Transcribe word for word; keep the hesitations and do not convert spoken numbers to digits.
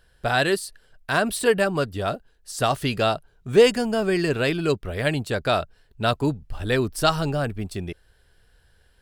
Paris, Amsterdam మధ్య సాఫీగా, వేగంగా వెళ్ళే రైలులో ప్రయాణించాక నాకు భలే ఉత్సాహంగా అనిపించింది.